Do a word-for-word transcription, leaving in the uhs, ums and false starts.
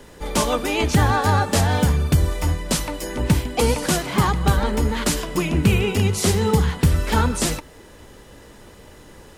For each other, it could happen. We need to come together.